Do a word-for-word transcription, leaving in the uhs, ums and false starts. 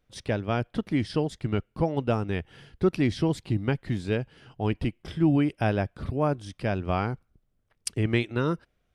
du calvaire, toutes les choses qui me condamnaient, toutes les choses qui m'accusaient ont été clouées à la croix du calvaire. Et maintenant,